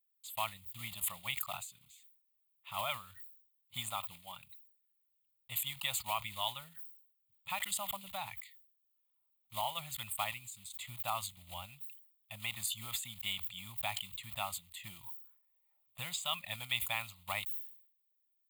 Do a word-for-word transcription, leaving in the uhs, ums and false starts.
He's fought in three different weight classes. However, he's not the one. If you guess Robbie Lawler, pat yourself on the back. Lawler has been fighting since two thousand one and made his U F C debut back in two thousand two. There's some M M A fans right